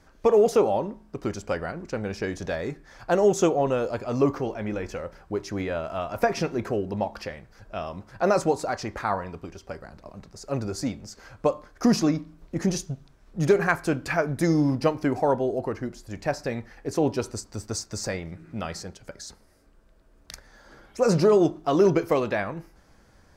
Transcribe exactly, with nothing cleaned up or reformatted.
but also on the Plutus Playground, which I'm going to show you today, and also on a, a, a local emulator, which we uh, uh, affectionately call the Mockchain. Um, and that's what's actually powering the Plutus Playground under the, under the scenes. But crucially, you can just, you don't have to do jump through horrible, awkward hoops to do testing. It's all just this, this, this, the same nice interface. So let's drill a little bit further down.